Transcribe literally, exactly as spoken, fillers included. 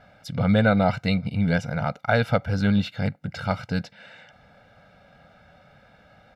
sie über Männer nachdenken, irgendwie als eine Art Alpha-Persönlichkeit betrachtet.